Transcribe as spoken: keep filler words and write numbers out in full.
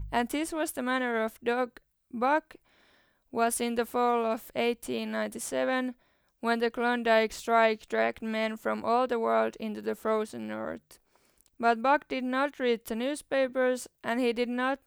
And this was the manner of Dog Buck was in the fall of eighteen ninety-seven, when the Klondike strike dragged men from all the world into the frozen north. But Buck did not read the newspapers, and he did not